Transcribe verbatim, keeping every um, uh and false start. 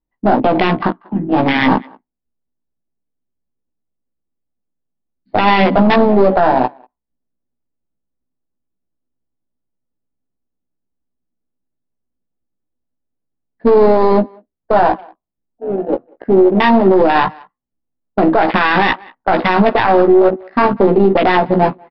เหมาะต่อการพักผ่อนยาวนานใช่ต้องนั่งเรือต่อคือเกาะคือคือนั่งเรือเหมือนเกาะช้างอ่ะเกาะช้างก็จะเอารถข้ามเฟอร์รี่ไปได้ใช่ไหม